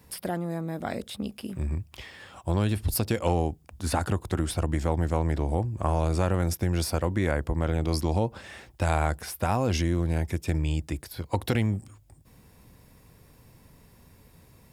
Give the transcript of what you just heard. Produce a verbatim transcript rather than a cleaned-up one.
odstraňujeme vaječníky. Mm-hmm. Ono ide v podstate o zákrok, ktorý už sa robí veľmi, veľmi dlho, ale zároveň s tým, že sa robí aj pomerne dosť dlho, tak stále žijú nejaké tie mýty, o ktorým